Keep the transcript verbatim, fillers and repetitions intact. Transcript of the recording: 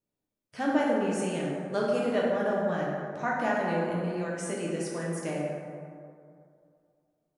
Come by the museum, located at one oh one Park Avenue in New York City this Wednesday.